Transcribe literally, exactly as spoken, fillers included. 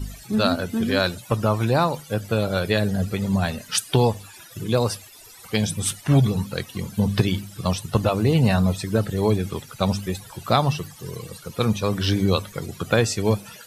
Да, mm-hmm. это реальность. Подавлял – это реальное понимание, что являлось, конечно, спудом таким внутри, потому что подавление, оно всегда приводит вот к тому, что есть такой камушек, с которым человек живет, как бы пытаясь его